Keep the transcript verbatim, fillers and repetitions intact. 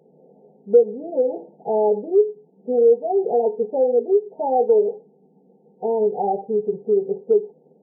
the view, uh, these tools, I like to say, these toggle on and off, you can see the switch